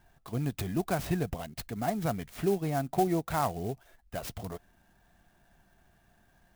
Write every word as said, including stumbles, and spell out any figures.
gründete Lukas Hillebrand gemeinsam mit Florian Cojocaru das Produkt.